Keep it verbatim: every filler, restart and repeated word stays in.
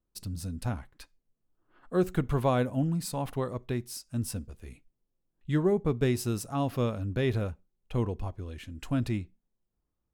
systems intact. Earth could provide only software updates and sympathy. Europa bases Alpha and Beta, total population twenty.